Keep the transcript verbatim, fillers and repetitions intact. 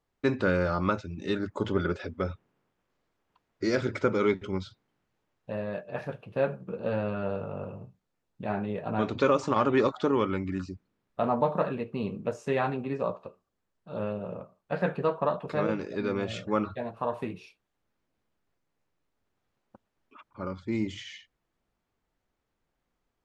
انت عامة ايه الكتب اللي بتحبها؟ ايه اخر كتاب قريته مثلا؟ آه، آخر كتاب آه، يعني هو انت أنا بتقرا اصلا عربي اكتر ولا انجليزي؟ أنا بقرأ الاتنين، بس يعني إنجليزي أكتر. آه، آخر كتاب قرأته فعلا كمان ايه ده؟ كان ماشي. آه، وانا كان الحرافيش. خرافيش.